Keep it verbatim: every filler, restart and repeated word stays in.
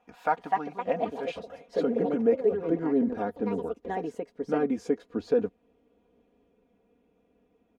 effectively and efficiently. So you can make a bigger impact in the workplace. ninety-six percent. ninety-six percent of